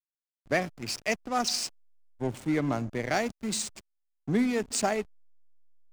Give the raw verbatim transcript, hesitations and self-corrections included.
Wert ist etwas, wofür man bereit ist, Mühe, Zeit